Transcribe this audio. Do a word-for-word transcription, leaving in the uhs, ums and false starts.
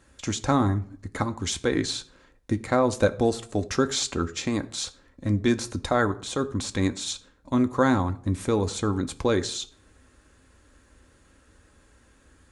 Monsters time, it conquers space, it cows that boastful trickster chance, and bids the tyrant circumstance uncrown and fill a servant's place.